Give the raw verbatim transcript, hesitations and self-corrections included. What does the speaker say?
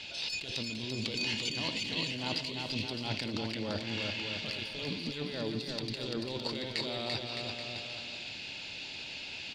get them to move, but you know, in an app, they're not going to go anywhere. So there we are. We are together real quick. Uh,